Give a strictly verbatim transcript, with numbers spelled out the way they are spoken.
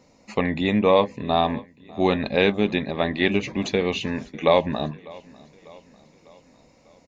Von Gendorf nahm Hohenelbe den evangelisch-lutherischen Glauben an.